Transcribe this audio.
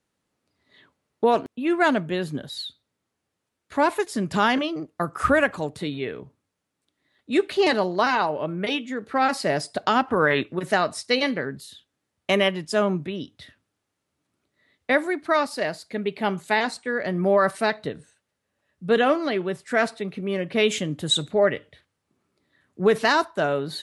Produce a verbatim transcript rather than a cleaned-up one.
Well, you run a business. Profits and timing are critical to you. You can't allow a major process to operate without standards and at its own beat. Every process can become faster and more effective, but only with trust and communication to support it. Without those,